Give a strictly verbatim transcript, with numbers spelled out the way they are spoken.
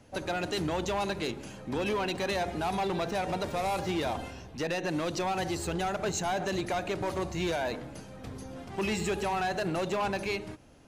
करण ते नौजवान के गोलियों हणी करे नामालूम हथियारबंद फरार थी विया जॾहिं त नौजवान की सुञाणप शाहिद अली काके पोटो थी आहे। पुलिस जो चवणु आहे त नौजवान के